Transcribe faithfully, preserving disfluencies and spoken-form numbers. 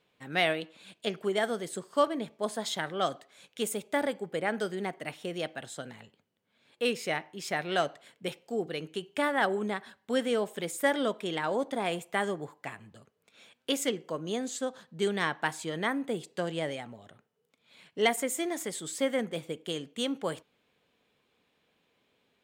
a Mary el cuidado de su joven esposa Charlotte, que se está recuperando de una tragedia personal. Ella y Charlotte descubren que cada una puede ofrecer lo que la otra ha estado buscando. Es el comienzo de una apasionante historia de amor. Las escenas se suceden desde que el tiempo está